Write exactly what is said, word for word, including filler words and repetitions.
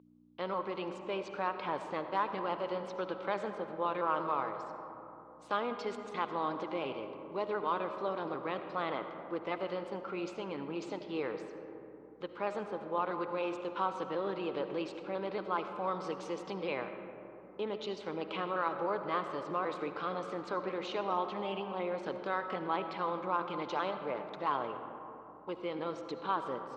An orbiting spacecraft has sent back new evidence for the presence of water on Mars. Scientists have long debated whether water flowed on the red planet, with evidence increasing in recent years. The presence of water would raise the possibility of at least primitive life forms existing there. Images from a camera aboard NASA's Mars Reconnaissance Orbiter show alternating layers of dark and light-toned rock in a giant rift valley. Within those deposits,